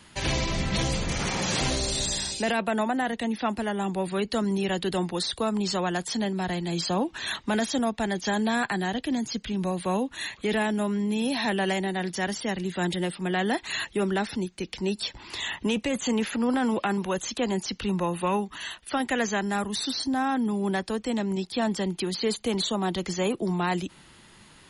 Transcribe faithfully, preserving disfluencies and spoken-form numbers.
Miarabanao manaraka ny fampalalam-baovao eto amin'ny Radio Don Bosco amin'izao alatsinainy maraina izao. Manasanao panajana anaraka ny antsiprim-baovao irahanao amin'ny halalaina analjara sy arlivandrina efa malala eo amin'ny lafiny teknika. Ny pejy ny finoana no anomboantsika ny antsiprim-baovao. Fankalazana rososina no natao teny amin'ny kianjan'ny diocèse teny Soamandrakizay Omaly.